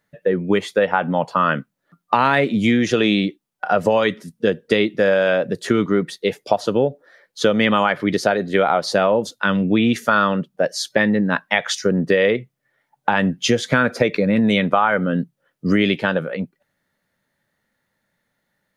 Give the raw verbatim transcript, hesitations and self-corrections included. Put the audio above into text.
They wish they had more time. I usually avoid the date, the, the tour groups if possible. So me and my wife, we decided to do it ourselves. And we found that spending that extra day and just kind of taking in the environment really kind of